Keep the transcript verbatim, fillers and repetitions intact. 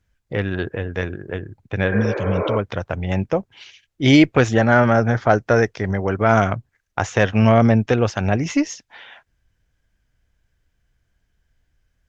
el, el del el tener el medicamento o el tratamiento. Y pues ya nada más me falta de que me vuelva a hacer nuevamente los análisis